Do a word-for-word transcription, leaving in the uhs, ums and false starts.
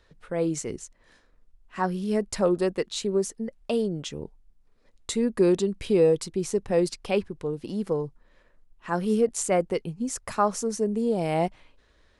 praises, how he had told her that she was an angel, too good and pure to be supposed capable of evil, how he had said that in his castles in the air